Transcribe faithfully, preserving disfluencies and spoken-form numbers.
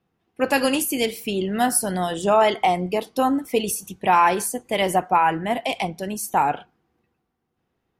Protagonisti del film sono Joel Edgerton, Felicity Price, Teresa Palmer e Antony Starr.